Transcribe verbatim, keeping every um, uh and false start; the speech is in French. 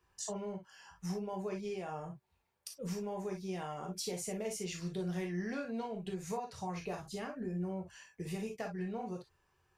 son nom, vous m'envoyez un, vous m'envoyez un, un petit S M S et je vous donnerai le nom de votre ange gardien, le nom, le véritable nom de votre